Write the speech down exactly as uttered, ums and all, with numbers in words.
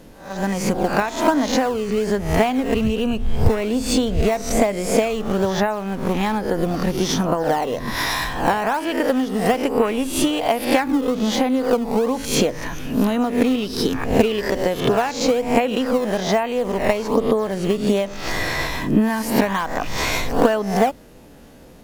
се покачва, начало излизат две непримирими коалиции, ГЕРБ, СДС и Продължаваме промяната, Демократична България. Разликата между двете коалиции е в тяхното отношение към корупцията, но има прилики. Приликата е в това, че те биха удържали европейското развитие на страната, кое от две